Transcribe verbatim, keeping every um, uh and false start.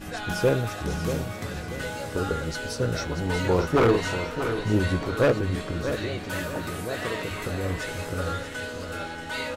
Специально, специально. Да, не специально, чтобы не было ни в депутаты, ни в президенты, ни в губернаторы, как в Таганском крае.